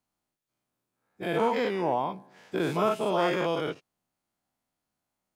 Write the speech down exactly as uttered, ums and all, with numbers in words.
Yeah, don't get me wrong, there's much to like about it.